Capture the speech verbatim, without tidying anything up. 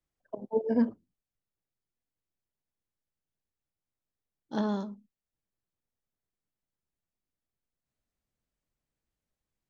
恐怖的。嗯。